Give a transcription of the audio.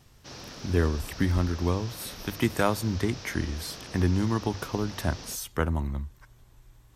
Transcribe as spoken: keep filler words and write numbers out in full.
There were three hundred wells, fifty thousand date trees, and innumerable colored tents spread among them.